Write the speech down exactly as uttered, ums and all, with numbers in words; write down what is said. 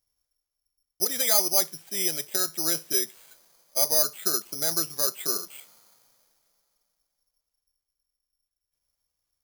What do you think I would like to see in the characteristics of our church, the members of our church?